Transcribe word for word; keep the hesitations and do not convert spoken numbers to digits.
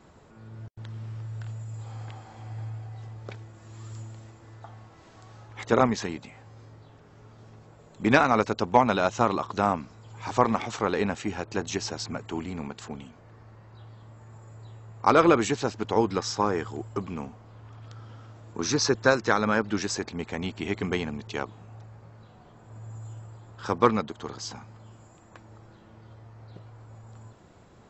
احترامي سيدي، بناء على تتبعنا لآثار الأقدام حفرنا حفرة لقينا فيها ثلاث جثث مقتولين ومدفونين. على الأغلب الجثث بتعود للصايغ وابنه، والجثة الثالثة على ما يبدو جثة الميكانيكي، هيك مبينة من ثيابه. خبرنا الدكتور غسان.